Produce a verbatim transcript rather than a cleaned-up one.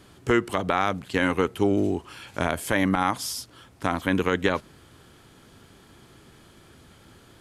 Peu probable qu'il y ait un retour euh, fin mars. Tu es en train de regarder